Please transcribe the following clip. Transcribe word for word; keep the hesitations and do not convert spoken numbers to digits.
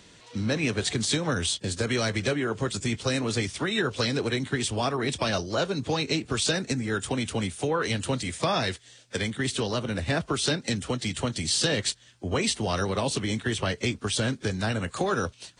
many of its consumers. As W I B W reports that the plan was a three-year plan that would increase water rates by eleven point eight percent in the year twenty twenty-four and twenty-five. That increased to eleven point five percent in twenty twenty-six. Wastewater would also be increased by eight percent, then nine and a quarter.